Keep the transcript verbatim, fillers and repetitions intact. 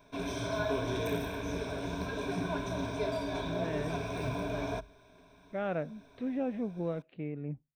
É. Cara, tu já jogou aquele?